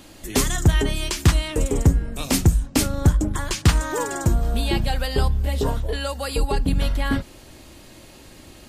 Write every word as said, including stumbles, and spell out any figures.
Got a body experience. Uh. Oh, uh, uh. Me a girl with love pleasure. Love what you a give me can't.